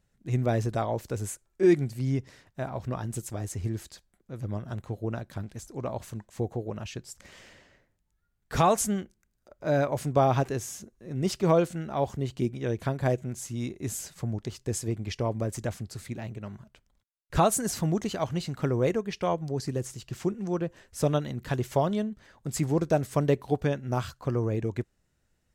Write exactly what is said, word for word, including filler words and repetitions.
Hinweise darauf, dass es irgendwie äh, auch nur ansatzweise hilft, wenn man an Corona erkrankt ist oder auch von, vor Corona schützt. Carlson äh, offenbar hat es nicht geholfen, auch nicht gegen ihre Krankheiten. Sie ist vermutlich deswegen gestorben, weil sie davon zu viel eingenommen hat. Carlson ist vermutlich auch nicht in Colorado gestorben, wo sie letztlich gefunden wurde, sondern in Kalifornien, und sie wurde dann von der Gruppe nach Colorado gebracht.